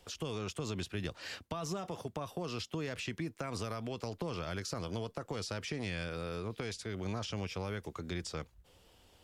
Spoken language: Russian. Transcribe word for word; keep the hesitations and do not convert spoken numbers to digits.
Что, что за беспредел? По запаху похоже, что и общепит там заработал тоже. Александр, ну вот такое сообщение, ну то есть как бы нашему человеку, как говорится...